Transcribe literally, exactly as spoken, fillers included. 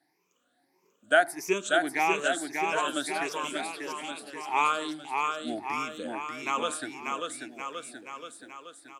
That's essentially That's what God has promised. His promise. His promise. I, I will be there. Now listen. Now listen. Now listen. Now listen. Now listen.